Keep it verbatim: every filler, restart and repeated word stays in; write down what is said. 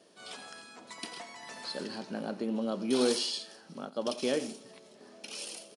sa lahat ng ating mga viewers, mga kabakyard.